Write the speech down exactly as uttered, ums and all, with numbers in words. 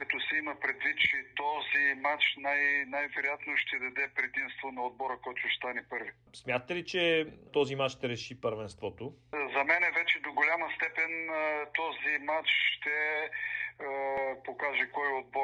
като се има предвид, че този матч най- най-вероятно ще даде предимство на отбора, който ще стане първи. Смятате ли, че този матч ще реши първенството? За мен вече до голяма степен този матч ще покаже кой отбор